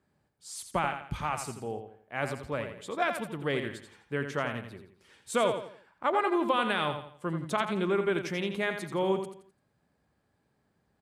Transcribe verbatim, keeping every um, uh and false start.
spot possible as a player. So that's what the Raiders, they're trying to do. So I want to move on now from talking a little bit of training camp to go